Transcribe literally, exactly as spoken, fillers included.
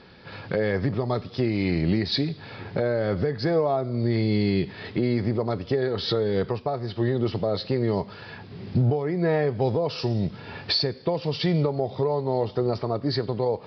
ε, διπλωματική λύση. Ε, δεν ξέρω αν οι, οι διπλωματικές προσπάθειες που γίνονται στο παρασκήνιο μπορεί να ευωδώσουν σε τόσο σύντομο χρόνο ώστε να σταματήσει αυτό το